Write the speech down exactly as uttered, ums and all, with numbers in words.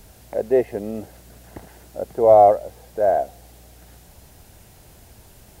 addition uh, to our staff.